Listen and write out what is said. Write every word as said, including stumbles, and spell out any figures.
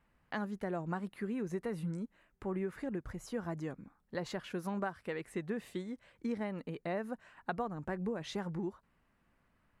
Invite alors Marie Curie aux États-Unis pour lui offrir le précieux radium. La chercheuse embarque avec ses deux filles, Irène et Ève, à bord d'un paquebot à Cherbourg.